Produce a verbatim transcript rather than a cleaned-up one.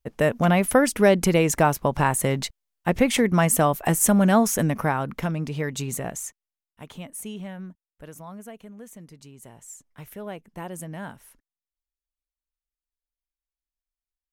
that when I first read today's gospel passage, I pictured myself as someone else in the crowd coming to hear Jesus. I can't see him, but as long as I can listen to Jesus, I feel like that is enough.